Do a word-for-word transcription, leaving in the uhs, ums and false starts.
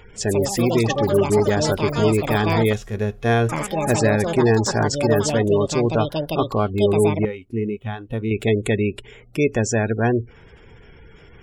Szív- és tüdőgyógyászati klinikán helyezkedett el, ezerkilencszázkilencvennyolc óta a kardiológiai klinikán tevékenykedik. kétezerben